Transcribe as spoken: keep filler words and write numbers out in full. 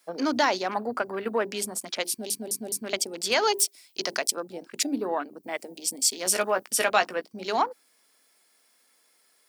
Ну да, я могу как бы любой бизнес начать с нуля, с нуля, с нуля, с нуля его делать, и такая, типа, блин, хочу миллион вот на этом бизнесе. Я заработ- зарабатываю этот миллион,